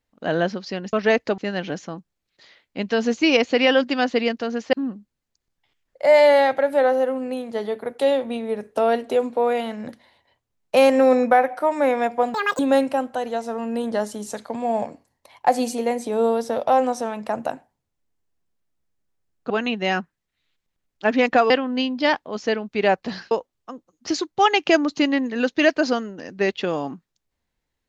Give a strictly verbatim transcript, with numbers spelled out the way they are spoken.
la- las opciones. Correcto, tienes razón. Entonces sí, eh, sería la última, sería entonces... mm, Eh, prefiero ser un ninja. Yo creo que vivir todo el tiempo en, en un barco me, me pondría... Y me encantaría ser un ninja, así ser como así silencioso. Oh, no sé, me encanta. qué buena idea. Al fin y al cabo, ser un ninja o ser un pirata. O, aun- se supone que ambos tienen, los piratas son, de hecho,